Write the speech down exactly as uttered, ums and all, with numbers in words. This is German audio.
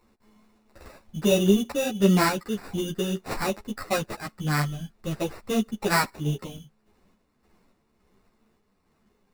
Der linke bemalte Flügel zeigt die Kreuzabnahme, der rechte die Grablegung.